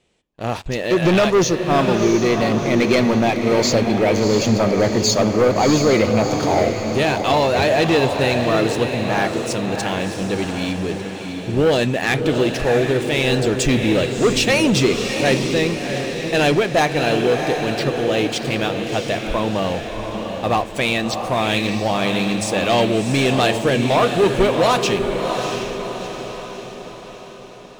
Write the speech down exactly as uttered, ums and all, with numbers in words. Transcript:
Uh, man, the, the numbers are convoluted, and, and again, when that girl said congratulations on the record sub growth, I was ready to hang up the call. Yeah, oh, I, I did a thing where I was looking back at some of the times when W W E would, one, actively troll their fans, or two, be like, we're changing, type of thing. And I went back and I looked at when Triple H came out and cut that promo about fans crying and whining and said, oh, well, me and my friend Mark will quit watching.